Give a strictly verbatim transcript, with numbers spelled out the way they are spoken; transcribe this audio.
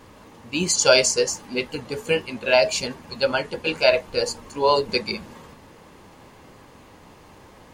These choices led to different interaction with the multiple characters throughout the game.